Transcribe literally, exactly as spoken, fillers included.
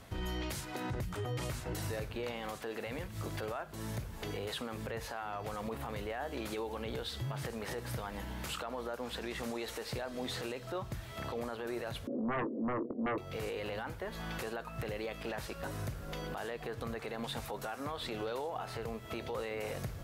Estoy aquí en Hotel Gremium, Cóctel Bar. Es una empresa bueno, muy familiar y llevo con ellos, va a ser mi sexto año. Buscamos dar un servicio muy especial, muy selecto, con unas bebidas muy, muy, muy eh, elegantes, que es la coctelería clásica, ¿vale? Que es donde queremos enfocarnos y luego hacer un tipo de